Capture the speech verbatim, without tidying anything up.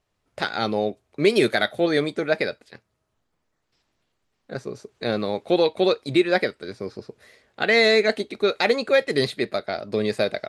た、あの、メニューからコード読み取るだけだったじゃん。あ、そうそう。あの、コード、コード入れるだけだったじゃん。そうそうそう。あれが結局、あれに加えて電子ペーパーが導入されたか